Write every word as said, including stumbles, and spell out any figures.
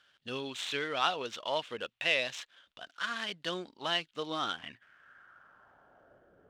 No, sir, I was offered a pass, but I don't like the line.